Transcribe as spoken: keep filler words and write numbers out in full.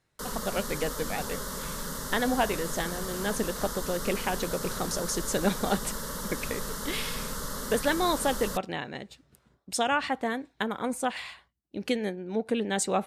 قررت أقدم بعدين. أنا مو هذه الإنسانة من الناس اللي تخطط لكل حاجة قبل خمس أو ست سنوات. أوكي. بس لما وصلت البرنامج بصراحة أنا أنصح، يمكن مو كل الناس يوافقوا